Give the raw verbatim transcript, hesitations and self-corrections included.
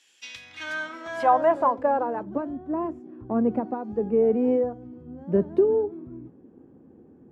Si on met son cœur à la bonne place, on est capable de guérir de tout.